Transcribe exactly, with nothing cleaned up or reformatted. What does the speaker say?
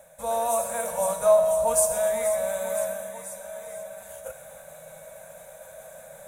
خدا حسینه